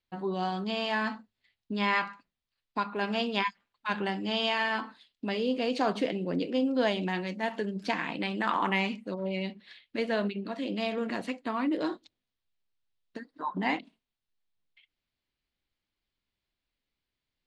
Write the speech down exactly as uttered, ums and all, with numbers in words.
vừa nghe uh, nhạc, hoặc là nghe nhạc hoặc là nghe uh, mấy cái trò chuyện của những cái người mà người ta từng trải này nọ này, rồi bây giờ mình có thể nghe luôn cả sách nói nữa. Rất ổn đấy.